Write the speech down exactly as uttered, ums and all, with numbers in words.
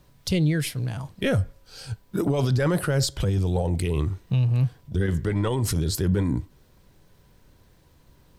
ten years from now. Yeah. Well, the Democrats play the long game. Mm-hmm. They've been known for this. They've been